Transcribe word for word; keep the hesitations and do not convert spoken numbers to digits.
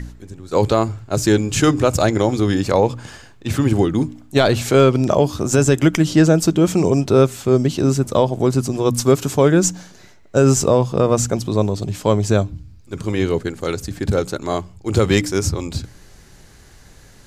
Vincent, du bist auch da. Hast dir einen schönen Platz eingenommen, so wie ich auch. Ich fühle mich wohl, du? Ja, ich äh, bin auch sehr, sehr glücklich, hier sein zu dürfen. Und äh, für mich ist es jetzt auch, obwohl es jetzt unsere zwölfte Folge ist, es ist auch äh, was ganz Besonderes und ich freue mich sehr. Eine Premiere auf jeden Fall, dass die vierte Halbzeit mal unterwegs ist und